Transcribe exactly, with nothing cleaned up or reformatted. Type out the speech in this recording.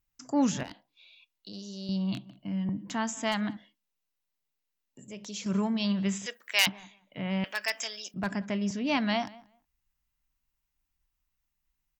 skórze. I czasem jakiś rumień, wysypkę bagateli- bagatelizujemy,